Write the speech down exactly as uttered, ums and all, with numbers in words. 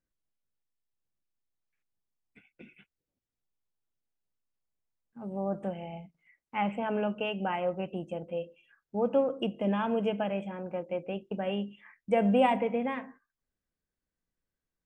वो तो है। ऐसे हम लोग के एक बायो के टीचर थे। वो तो इतना मुझे परेशान करते थे कि भाई जब भी आते थे ना,